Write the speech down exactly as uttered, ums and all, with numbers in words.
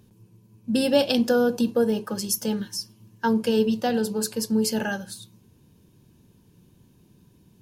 Vive en todo tipo de ecosistemas, aunque evita los bosques muy cerrados.